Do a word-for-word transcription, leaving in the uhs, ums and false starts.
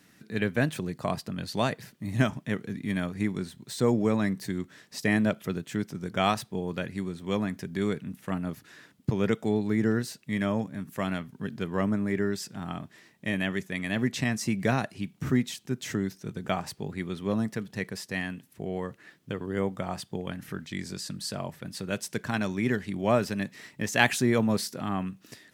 It eventually cost him his life. You know, it, you know, he was so willing to stand up for the truth of the gospel that he was willing to do it in front of political leaders, you know, in front of the Roman leaders uh, and everything. And every chance he got, he preached the truth of the gospel. He was willing to take a stand for the real gospel and for Jesus himself. And so that's the kind of leader he was. And it, it's actually almost um,